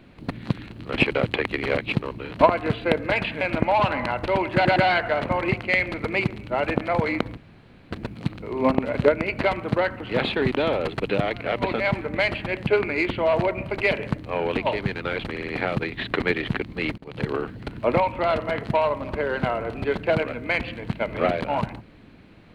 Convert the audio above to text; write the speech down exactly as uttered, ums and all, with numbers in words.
Or should I take any action on that? Oh, I just said mention it in the morning. I told Jack I thought he came to the meetings. I didn't know he... Doesn't he come to breakfast? Yes, sir, he does, but I... I told him to mention it to me so I wouldn't forget it. Oh, well, he oh. came in and asked me how these committees could meet when they were... Oh, don't try to make a parliamentarian out of him. Just tell him right. to mention it to me right. this morning.